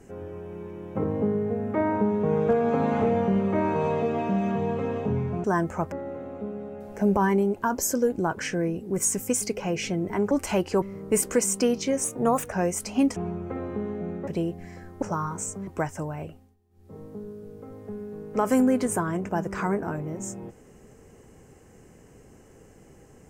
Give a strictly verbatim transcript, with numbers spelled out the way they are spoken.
Land property, combining absolute luxury with sophistication, and will take your this prestigious North Coast hinterland property class breath away. Lovingly designed by the current owners,